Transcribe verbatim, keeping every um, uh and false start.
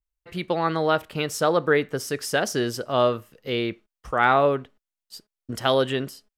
people on the left can't celebrate the successes of a proud, intelligent,